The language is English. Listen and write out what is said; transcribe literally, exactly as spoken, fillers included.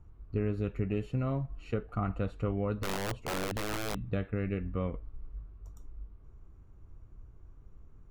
There is a traditional ship contest to award the most originally decorated boat.